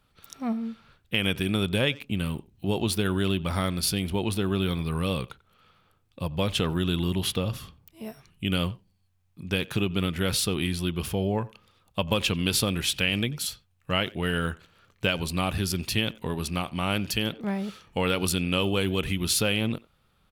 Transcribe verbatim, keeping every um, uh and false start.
Mm-hmm. And at the end of the day, you know, what was there really behind the scenes? What was there really under the rug? A bunch of really little stuff. Yeah. You know, that could have been addressed so easily before. A bunch of misunderstandings, right? Where that was not his intent, or it was not my intent. Right. Or that was in no way what he was saying.